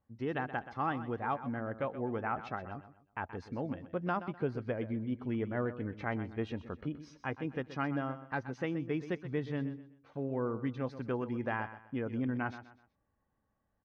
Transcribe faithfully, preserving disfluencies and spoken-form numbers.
did at that time without America or without China at this moment, but not because of a uniquely American or Chinese vision for peace. I think that China has the same basic vision for regional stability that, you know, the international